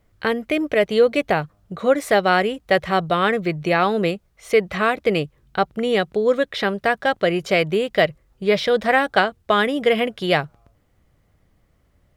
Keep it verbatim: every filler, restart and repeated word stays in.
अंतिम प्रतियोगिता, घुड़सवारी तथा बाण विद्याओं में, सिद्धार्थ ने, अपनी अपूर्व क्षमता का परिचय देकर, यशोधरा का पाणिग्रहण किया